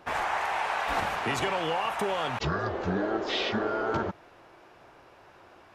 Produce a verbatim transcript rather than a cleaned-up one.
He's going to loft one.